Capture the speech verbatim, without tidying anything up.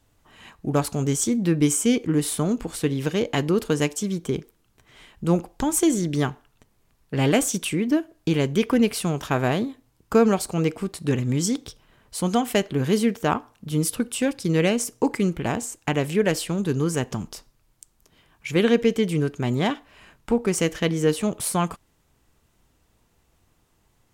ou lorsqu'on décide de baisser le son pour se livrer à d'autres activités. Donc pensez-y bien. La lassitude et la déconnexion au travail, comme lorsqu'on écoute de la musique, sont en fait le résultat d'une structure qui ne laisse aucune place à la violation de nos attentes. Je vais le répéter d'une autre manière pour que cette réalisation s'ancre